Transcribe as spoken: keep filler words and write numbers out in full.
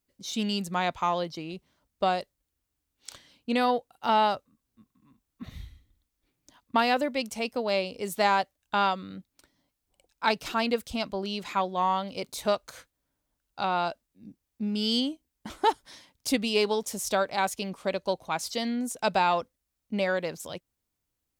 she needs my apology. But, you know, uh, my other big takeaway is that um, I kind of can't believe how long it took uh, me to be able to start asking critical questions about narratives like